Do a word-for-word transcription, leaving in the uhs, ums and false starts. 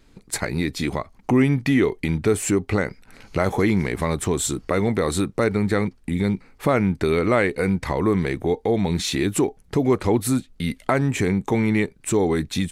产业计划 Green Deal Industrial Plan 来回应美方的措施。白宫表示，拜登将与跟范德赖恩讨论美国欧盟协作，透过投资以安全供应链作为基